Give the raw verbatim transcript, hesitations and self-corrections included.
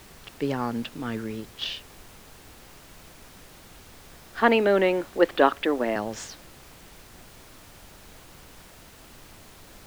beyond my reach. Honeymooning with Doctor Wales.